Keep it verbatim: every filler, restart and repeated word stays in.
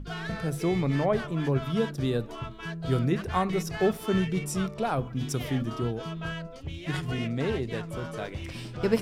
die Person, die neu involviert wird, ja nicht an das offene Beziehung glaubt und so findet, ja, ich will mehr dort sozusagen. Ja, aber ich